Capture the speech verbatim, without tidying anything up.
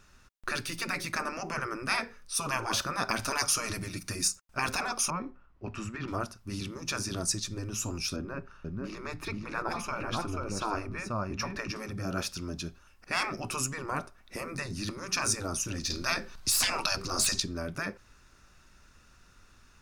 kırk iki dakikanın bu bölümünde Suriye Başkanı Ertan Aksoy ile birlikteyiz. Ertan Aksoy, otuz bir Mart ve yirmi üç Haziran seçimlerinin sonuçlarını milimetrik bilen Aksoy araştırmaları sahibi, sahibi çok tecrübeli bir araştırmacı. Hem otuz bir Mart hem de yirmi üç Haziran sürecinde İstanbul'da yapılan seçimlerde